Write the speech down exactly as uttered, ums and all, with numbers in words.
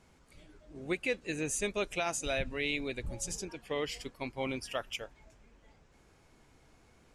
Wicket is a simple class library with a consistent approach to component structure.